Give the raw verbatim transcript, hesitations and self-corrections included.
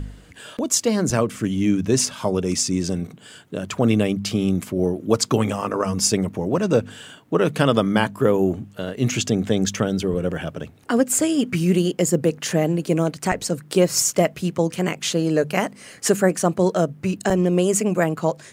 What stands out for you this holiday season, uh, twenty nineteen, for what's going on around Singapore? What are the what are kind of the macro uh, interesting things, trends, or whatever happening? I would say beauty is a big trend. You know, the types of gifts that people can actually look at. So, for example, a be- an amazing brand called